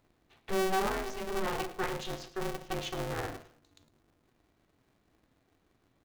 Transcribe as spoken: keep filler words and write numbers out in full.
The lower zygomatic branches from the facial nerve.